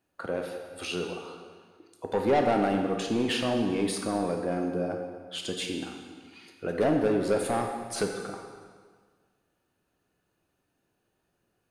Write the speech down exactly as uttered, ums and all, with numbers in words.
krew w żyłach. Opowiada najmroczniejszą miejską legendę Szczecina. Legendę Józefa Cypka.